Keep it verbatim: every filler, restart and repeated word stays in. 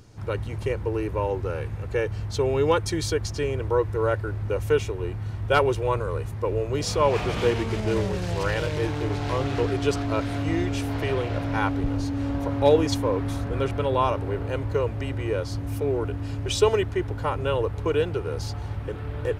like you can't believe all day, okay? So when we went two sixteen and broke the record officially, that was one relief. But when we saw what this baby could do when we ran it, it, it was unbelievable. It just a huge feeling of happiness for all these folks, and there's been a lot of it. We have EMCO and B B S and Ford, and there's so many people Continental that put into this, and, and